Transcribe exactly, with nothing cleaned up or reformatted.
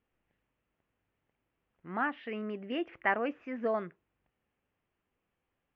маша и медведь второй сезон